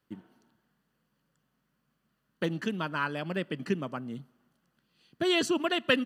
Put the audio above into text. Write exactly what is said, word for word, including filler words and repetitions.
เป็นขึ้นมานานแล้วไม่ได้เป็นขึ้นมาวันนี้พระเยซูไม่ได้เป็น